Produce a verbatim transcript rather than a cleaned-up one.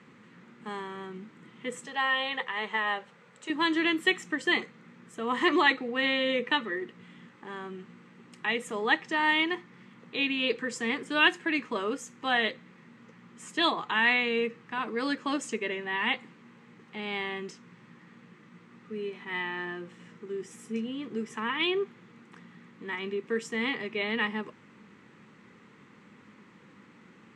Um, histidine, I have two hundred six percent, so I'm like way covered. Um, isolectine, eighty-eight percent, so that's pretty close, but still, I got really close to getting that. And we have leucine, leucine, ninety percent. Again, I have